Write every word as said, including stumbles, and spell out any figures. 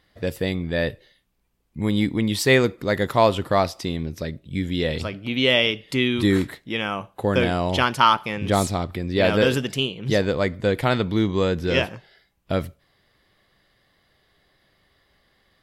the thing that when you when you say look, like a college lacrosse team, it's like U V A. It's like U V A, Duke, Duke, you know, Cornell, Johns Hopkins, Johns Hopkins. Yeah, you know, the, those are the teams. Yeah, the, like the kind of the blue bloods of yeah. of.